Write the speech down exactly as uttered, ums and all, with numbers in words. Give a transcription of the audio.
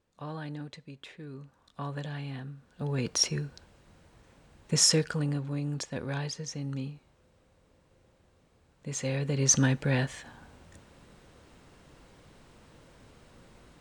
All I know to be true, all that I am, awaits you. This circling of wings that rises in me, this air that is my breath,